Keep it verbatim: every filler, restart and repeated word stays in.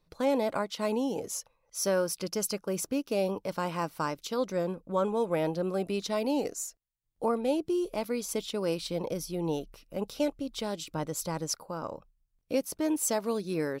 planet are Chinese. So statistically speaking, if I have five children, one will randomly be Chinese. Or maybe every situation is unique and can't be judged by the status quo. It's been several years